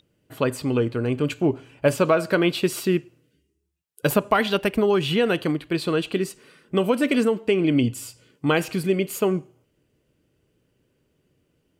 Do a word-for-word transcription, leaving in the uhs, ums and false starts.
Flight Simulator, né? Então, tipo, essa basicamente esse... essa parte da tecnologia, né, que é muito impressionante, que eles... Não vou dizer que eles não têm limites, mas que os limites são